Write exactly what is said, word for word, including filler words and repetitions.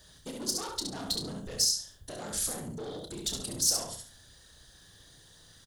and it was not to Mount Olympus that our friend Bull betook himself.